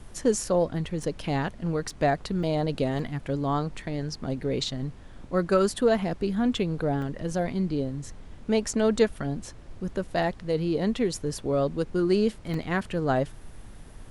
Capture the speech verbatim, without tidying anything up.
His soul enters a cat and works back to man again after long transmigration, or goes to a happy hunting ground as our Indians, makes no difference with the fact that he enters this world with belief in afterlife